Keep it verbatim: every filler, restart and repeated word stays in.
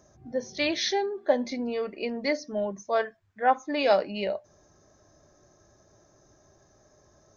The station continued in this mode for roughly a year.